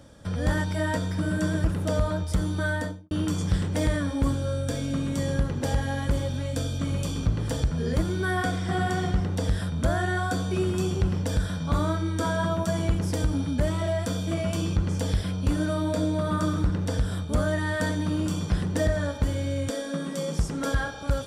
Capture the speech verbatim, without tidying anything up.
Like I could fall to my knees and worry about everything. Well, it might hurt, but I'll be on my way to better things. You don't want what I need. The bill is my